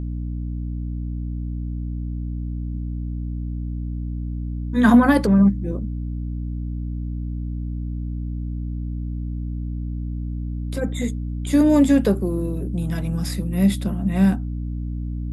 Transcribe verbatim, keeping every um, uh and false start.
うん、あんまないと思いますよ。じゃあ、ちゅ注文住宅になりますよね、したらね。